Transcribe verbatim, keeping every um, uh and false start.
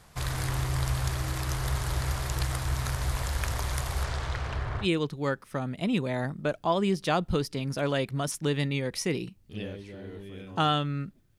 Be able to work from anywhere, but all these job postings are like must live in New York City. Yeah, exactly. Um,